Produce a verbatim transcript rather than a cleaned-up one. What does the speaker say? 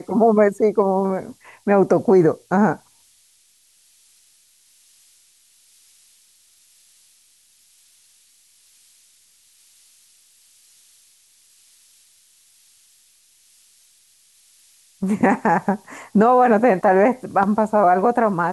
cómo me, sí, cómo me, me autocuido. Ajá. No, bueno, te- tal vez han pasado algo traumático.